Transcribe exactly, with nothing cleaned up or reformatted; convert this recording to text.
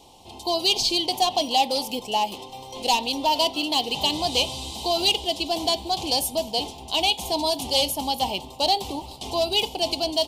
कोविडशिल्डचा पहिला डोस घेतला आहे। ग्रामीण भागातील नागरिकांमध्ये कोविड प्रतिबंधात्मक लस बद्दल अनेक समज गैरसमज आहेत, परंतु कोविड प्रतिबंधात्मक